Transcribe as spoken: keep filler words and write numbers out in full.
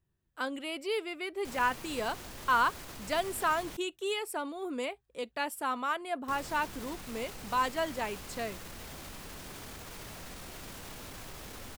अंग्रेजी विविध जातीय आ जनसांख्यिकीय समूहमे एकटा सामान्य भाषाक रूपमे बाजल जाइत छै।